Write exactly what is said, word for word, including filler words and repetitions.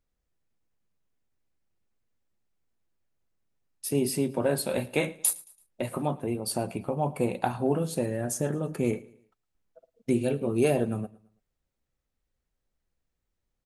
Sí, sí, por eso. Es que es como te digo, o sea, aquí como que a juro se debe hacer lo que diga el gobierno.